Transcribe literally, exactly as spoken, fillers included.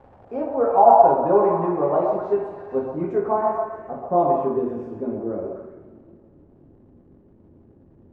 If we're also building new relationships with future clients, I promise your business is going to grow.